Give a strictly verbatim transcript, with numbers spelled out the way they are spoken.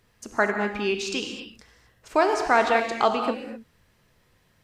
as a part of my PhD. For this project, I'll be